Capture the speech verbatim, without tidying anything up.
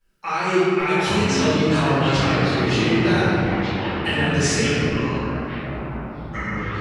I I can't tell you how much I appreciate that, and at the same